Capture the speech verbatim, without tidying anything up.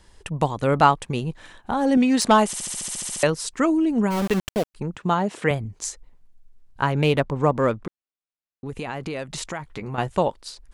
to bother about me. I'll amuse myself strolling round and talking to my friends. I made up a rubber of with the idea of distracting my thoughts.